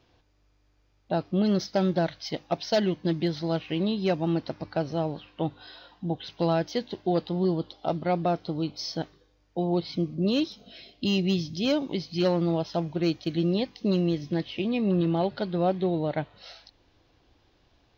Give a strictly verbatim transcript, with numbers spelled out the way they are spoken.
Так, мы на стандарте абсолютно без вложений. Я вам это показала, что букс платит. Вот вывод обрабатывается восемь дней. И везде, сделан у вас апгрейд или нет, не имеет значения. Минималка два доллара.